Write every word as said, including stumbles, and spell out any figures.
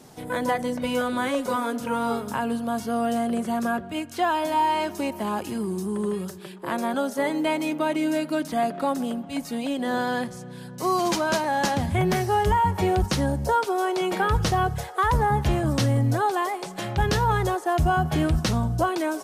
and that is beyond my control. I lose my soul anytime I picture life without you, and I don't send anybody we go try come in between us. Ooh, uh, and I go love you till the morning comes up. I love you with no lies, but no one else above you, no one else